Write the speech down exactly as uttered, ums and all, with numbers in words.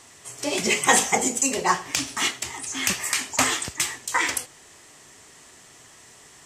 对着他사진 찍어가.